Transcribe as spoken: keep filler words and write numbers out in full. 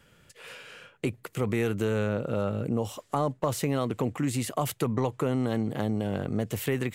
Ik probeerde uh, nog aanpassingen aan de conclusies af te blokken en, en uh, met de Frederik